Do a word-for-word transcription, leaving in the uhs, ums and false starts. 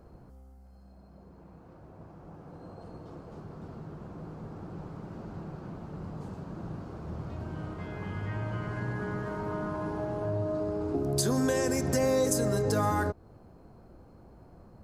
Too many days in the dark.